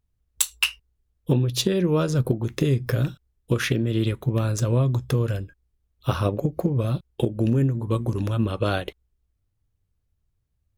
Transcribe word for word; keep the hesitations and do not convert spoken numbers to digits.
Omuceeri waaza kuguteeka oshemereire kubanza waagutoorana ahabw'okuba ogumwe niguba gurimu amabaare.